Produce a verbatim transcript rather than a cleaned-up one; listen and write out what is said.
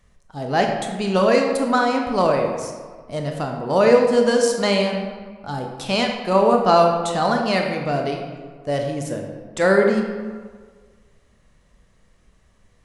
I like to be loyal to my employers, and if I'm loyal to this man, I can't go about telling everybody that he's a dirty